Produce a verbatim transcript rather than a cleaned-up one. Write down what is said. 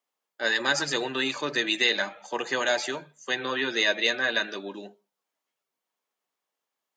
Además, el segundo hijo de Videla, Jorge Horacio, fue novio de Adriana Landaburu.